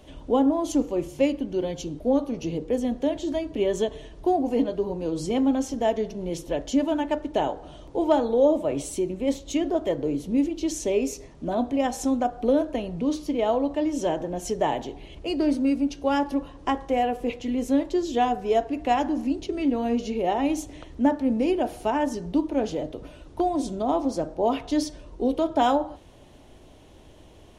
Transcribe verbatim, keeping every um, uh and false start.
O anúncio foi feito durante encontro de representantes da empresa com o governador Romeu Zema na cidade administrativa na capital. O valor vai ser investido até dois mil e vinte e seis na ampliação da planta industrial localizada na cidade. Em dois mil e vinte e quatro, a Terra Fertilizantes já havia aplicado vinte milhões de reais na primeira fase do projeto. Com os novos aportes, o total